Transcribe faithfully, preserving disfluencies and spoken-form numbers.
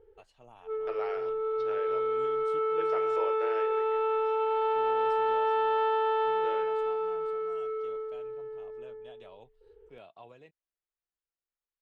ตัดฉลาดฉลาดใช่ครับลืมคิดเลยสั่งสอนได้อะไรเงี้ยโอ้สุดยอดสุดยอดชอบมากชอบมากเกี่ยวกับการคำถามเรื่องเนี้ยเดี๋ยวเผื่อเอาไว้เล่น